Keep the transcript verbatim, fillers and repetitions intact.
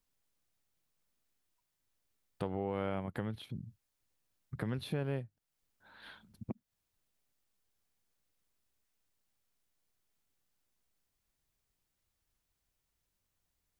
طب وما كملتش ما كملتش فيها ليه؟